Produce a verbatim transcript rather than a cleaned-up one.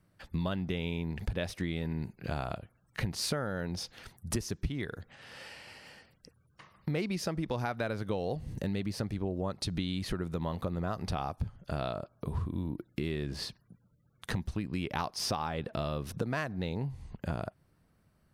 mundane pedestrian uh, concerns disappear. Maybe some people have that as a goal, and maybe some people want to be sort of the monk on the mountaintop uh, who is completely outside of the maddening uh,